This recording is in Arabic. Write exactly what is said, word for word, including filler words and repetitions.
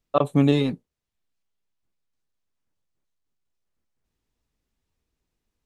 تعرف منين؟